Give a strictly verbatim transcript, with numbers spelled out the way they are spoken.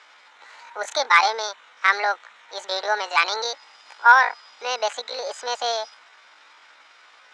उसके बारे में हम लोग इस वीडियो में जानेंगे। और मैं बेसिकली इसमें से